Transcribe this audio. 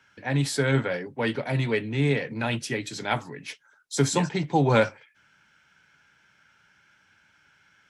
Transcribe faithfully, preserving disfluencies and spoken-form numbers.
any survey where you got anywhere near ninety-eight as an average. So some yeah. people were